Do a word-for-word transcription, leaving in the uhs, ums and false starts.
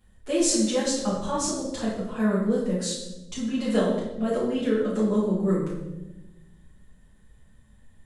They suggest a possible type of hieroglyphics to be developed by the leader of the local group.